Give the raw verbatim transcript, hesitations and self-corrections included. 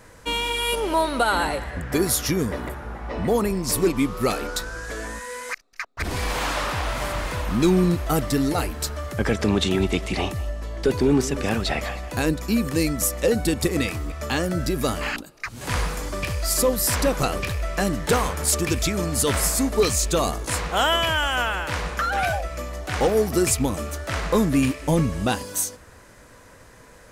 Mumbai. This June, mornings will be bright. Noon a delight. अगर तुम मुझे यूं ही देखती रही, तो तुम्हें मुझसे प्यार हो जाएगा. And evenings entertaining and divine. So step out and dance to the tunes of superstars. Ah! All this month, only on Max.